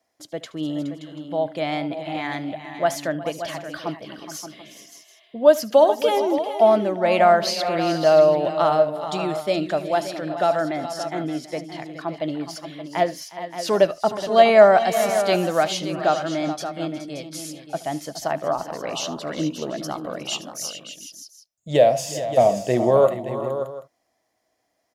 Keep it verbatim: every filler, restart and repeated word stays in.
between Vulcan and Western big tech companies. Was Vulcan on the radar screen, though, of, do you think, of Western governments and these big tech companies as sort of a player assisting the Russian government in its offensive cyber operations or influence operations? Yes, um, they were. They were